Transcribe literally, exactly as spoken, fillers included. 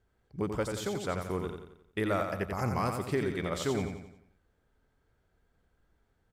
mod præstationssamfundet? Eller er det bare en meget forkælet generation,